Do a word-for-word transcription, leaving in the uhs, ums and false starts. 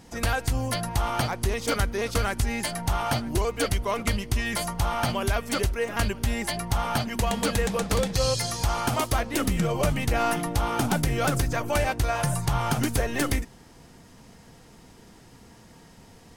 Attention, attention, artist. Whoa, baby, come give me kiss. My life with the pray and the peace. You come with Lego Dojo. My body, me, you hold me down. I be your teacher for your class. You telling me